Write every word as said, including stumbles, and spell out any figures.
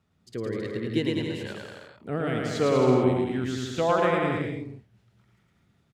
story at the beginning of the show. All right, so you're starting